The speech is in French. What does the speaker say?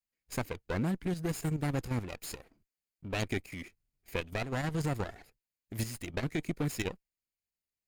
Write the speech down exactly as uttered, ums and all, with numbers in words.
Ça fait pas mal plus de scènes dans votre enveloppe, ça. Banque Q. Faites valoir vos avoirs. Visitez banque q point c a.